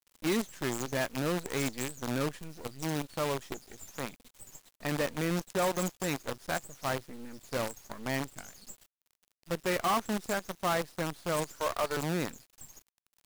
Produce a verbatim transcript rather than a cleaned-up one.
It is true that in those ages the notions of human fellowship is faint, and that men seldom think of sacrificing themselves for mankind. But they often sacrifice themselves for other men.